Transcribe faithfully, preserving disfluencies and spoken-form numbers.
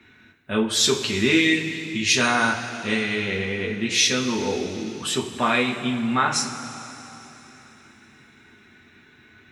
é, o seu querer e já é, deixando o, o seu pai em massa.